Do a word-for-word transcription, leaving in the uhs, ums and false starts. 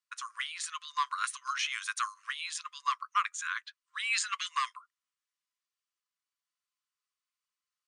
That's a reasonable number. That's the word she used. It's a reasonable number. Not exact. Reasonable number.